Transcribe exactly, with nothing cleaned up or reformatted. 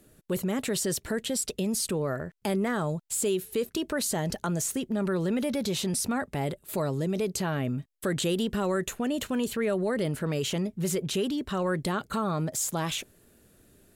with mattresses purchased in-store. And now, save fifty percent on the Sleep Number Limited Edition Smart Bed for a limited time. For J D Power twenty twenty-three award information, visit j d power dot com slash